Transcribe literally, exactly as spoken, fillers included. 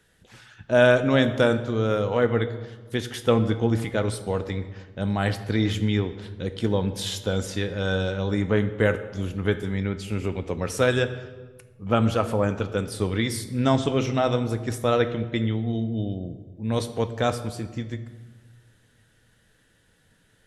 Uh, no entanto, uh, Højbjerg fez questão de qualificar o Sporting a mais de três mil quilómetros de distância, uh, ali bem perto dos noventa minutos no jogo contra o Marselha. Vamos já falar, entretanto, sobre isso. Não sobre a jornada, vamos aqui acelerar aqui um bocadinho o, o, o nosso podcast, no sentido de que